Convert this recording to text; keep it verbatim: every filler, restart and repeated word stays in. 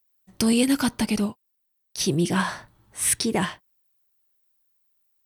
と言えなかったけど、君が好きだ。